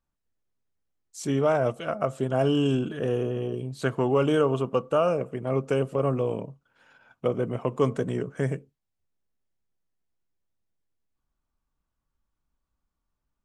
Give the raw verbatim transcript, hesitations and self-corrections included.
Sí, vaya, al fi- al final eh, se jugó el libro por su portada, y al final ustedes fueron los, los de mejor contenido.